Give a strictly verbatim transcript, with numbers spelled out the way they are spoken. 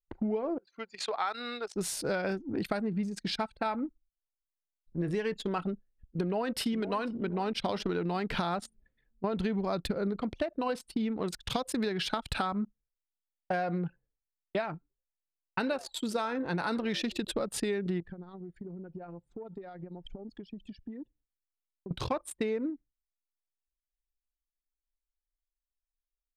pur. Es fühlt sich so an, es ist, äh, ich weiß nicht, wie sie es geschafft haben, eine Serie zu machen, mit einem neuen Team, mit neuen, mit neuen Schauspielern, mit einem neuen Cast, neuen Drehbuchautor, ein komplett neues Team und es trotzdem wieder geschafft haben, ähm, ja, anders zu sein, eine andere Geschichte zu erzählen, die, keine Ahnung, wie viele hundert Jahre vor der Game of Thrones Geschichte spielt. Und trotzdem